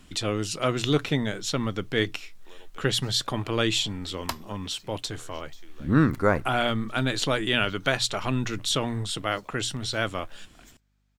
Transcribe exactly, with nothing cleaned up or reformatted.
I was I was looking at some of the big Christmas compilations on, on Spotify. Mm, great. Um, and it's like, you know, the best one hundred songs about Christmas ever.